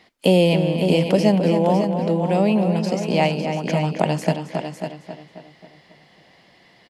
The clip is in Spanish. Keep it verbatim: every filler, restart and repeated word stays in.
Em, y después en Dubrovnik, no sé si hay mucho más para hacer.